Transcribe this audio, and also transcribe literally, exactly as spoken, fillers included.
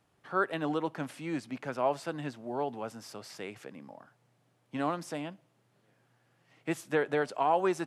hurt and a little confused because all of a sudden his world wasn't so safe anymore. You know what I'm saying? It's there. There's always a